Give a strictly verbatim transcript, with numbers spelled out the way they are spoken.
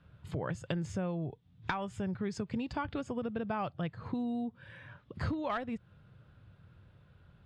force. And so, Allison Caruso, can you talk to us a little bit about like who, who are these